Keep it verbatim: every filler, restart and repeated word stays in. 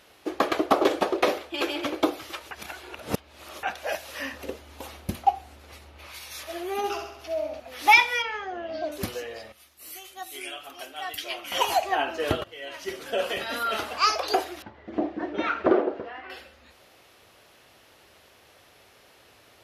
อ่านเจอโอเคชิบเลย